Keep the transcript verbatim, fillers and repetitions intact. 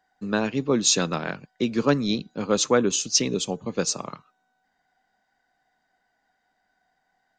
révolutionnaire et Grognier reçoit le soutien de son professeur.